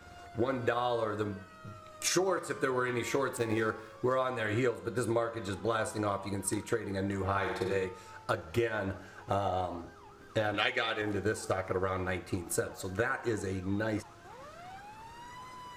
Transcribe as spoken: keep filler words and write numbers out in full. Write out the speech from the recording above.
one dollar. The shorts, if there were any shorts in here, were on their heels, but this market just blasting off. You can see trading a new high today again. Um, and I got into this stock at around nineteen cents. So that is a nice